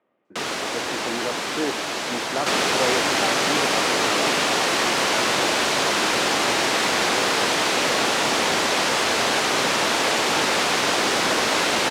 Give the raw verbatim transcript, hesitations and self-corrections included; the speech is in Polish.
Ponieważ przy inflacji, która jest tak